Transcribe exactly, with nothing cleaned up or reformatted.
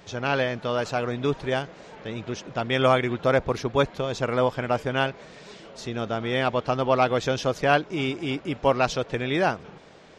profesionales en toda esa agroindustria, incluso también los agricultores, por supuesto, ese relevo generacional, sino también apostando por la cohesión social y, y, y por la sostenibilidad.